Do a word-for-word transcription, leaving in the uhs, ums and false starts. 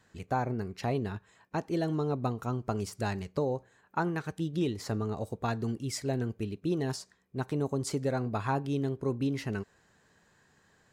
militar ng China at ilang mga bangkang pangisda nito ang nakatigil sa mga okupadong isla ng Pilipinas na kinukonsiderang bahagi ng probinsya ng